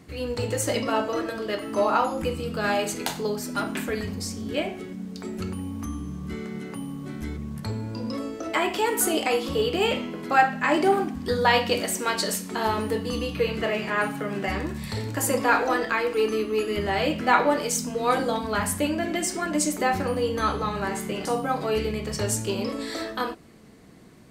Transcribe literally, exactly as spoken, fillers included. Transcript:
Cream dito sa ibabaw ng lip ko. I will give you guys a close-up for you to see it. I can't say I hate it, but I don't like it as much as um, the B B cream that I have from them. Kasi that one I really, really like. That one is more long-lasting than this one. This is definitely not long-lasting. Sobrang oily nito sa skin. Um,